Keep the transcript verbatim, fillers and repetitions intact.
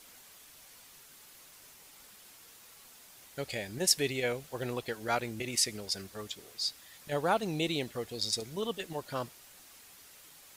Okay, in this video, we're going to look at routing MIDI signals in Pro Tools. Now, routing MIDI in Pro Tools is a little bit more complicated.